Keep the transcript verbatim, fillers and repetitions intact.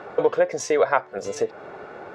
We'll click and see what happens and see